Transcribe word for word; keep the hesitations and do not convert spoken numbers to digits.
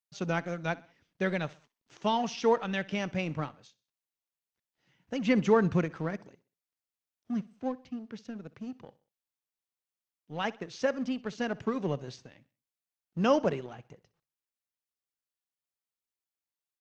so that they're, not, they're going to fall short on their campaign promise. I think Jim Jordan put it correctly. Only fourteen percent of the people liked it. seventeen percent approval of this thing. Nobody liked it.